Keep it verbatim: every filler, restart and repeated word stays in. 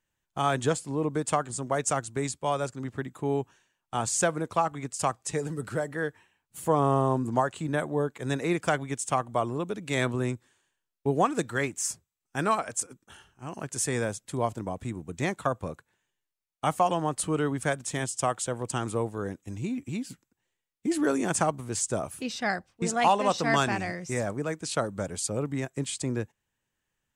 uh, in just a little bit, talking some White Sox baseball. That's going to be pretty cool. Uh, seven o'clock, we get to talk to Taylor McGregor from the Marquee Network. And then eight o'clock, we get to talk about a little bit of gambling. Well, one of the greats, I know it's, I don't like to say that too often about people, but Dan Karpuk, I follow him on Twitter. We've had the chance to talk several times over, and, and he he's he's really on top of his stuff. He's sharp. We he's like all the about the money. Betters. Yeah, we like the sharp better. So it'll be interesting to